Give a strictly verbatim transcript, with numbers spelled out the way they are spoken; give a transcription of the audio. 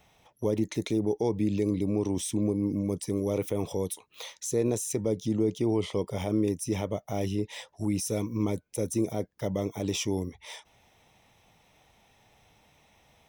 wa ditletlebo o bileng le morusu motseng wa Rifenkgotso. Sena se bakilwe ke ho hloka ha metsi ha baahi ho isa matsatsing a ka bang a leshome.